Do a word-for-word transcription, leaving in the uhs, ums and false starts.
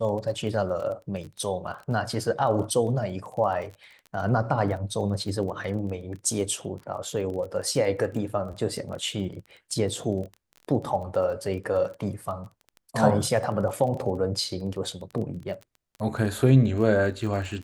洲，再去到了美洲嘛。那其实澳洲那一块，啊、呃，那大洋洲呢，其实我还没接触到，所以我的下一个地方就想要去接触不同的这个地方，看一下他们的风土人情有什么不一样。OK， 所以你未来的计划是